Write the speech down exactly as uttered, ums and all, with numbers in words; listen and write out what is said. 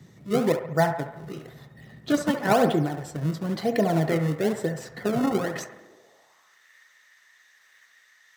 you'll get rapid relief. Just like allergy medicines, when taken on a daily basis, Karuna works